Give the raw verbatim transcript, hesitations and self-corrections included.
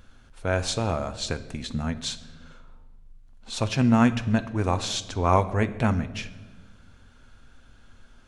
Fair sir, said these knights, such a knight met with us to our great damage.